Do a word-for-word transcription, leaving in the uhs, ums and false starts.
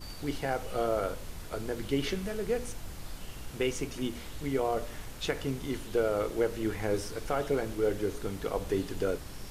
We have a, a navigation delegate. Basically, we are checking if the web view has a title, and we are just going to update the